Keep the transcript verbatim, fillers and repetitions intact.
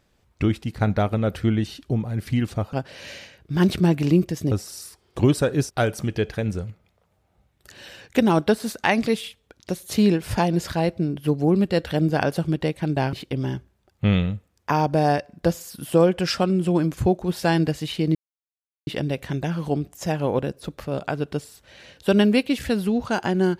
durch die Kandare natürlich um ein Vielfaches. Manchmal gelingt es nicht. Das größer ist als mit der Trense. Genau, das ist eigentlich das Ziel, feines Reiten, sowohl mit der Trense als auch mit der Kandare, nicht immer. Hm. Aber das sollte schon so im Fokus sein, dass ich hier nicht an der Kandare rumzerre oder zupfe, also das, sondern wirklich versuche, eine